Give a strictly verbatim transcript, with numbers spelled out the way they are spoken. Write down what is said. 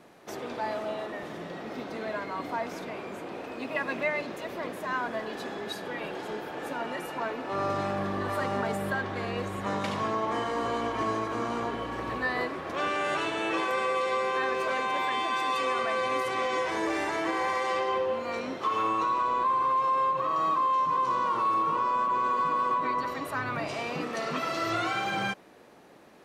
String violin, or you could do it on all five strings. You could have a very different sound on each of your strings. And so on this one, it's like my sub bass, and then I have a totally different pitch on my D string, and then very different sound on my A, and then